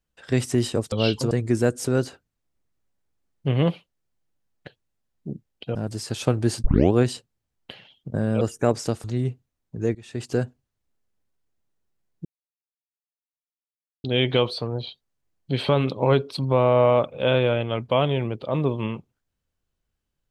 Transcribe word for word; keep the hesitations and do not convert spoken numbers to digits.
richtig auf Das weil so schon. den gesetzt wird. Mhm. Ja. Ja, das ist ja schon ein bisschen traurig. Äh, Ja. das gab es davon nie in der Geschichte. Nee, gab's noch nicht. Wir fanden, heute war er ja in Albanien mit anderen